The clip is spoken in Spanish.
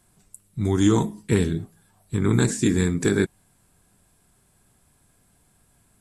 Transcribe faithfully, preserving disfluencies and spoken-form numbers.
Murió el en un accidente de